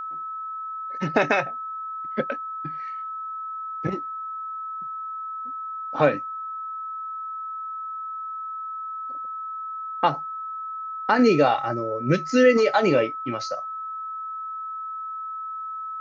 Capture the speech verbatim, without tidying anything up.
え、はい。あ、兄が、あの、むつ上に兄がいました。